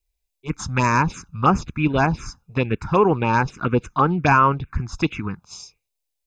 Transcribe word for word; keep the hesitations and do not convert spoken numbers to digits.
Its mass must be less than the total mass of its unbound constituents.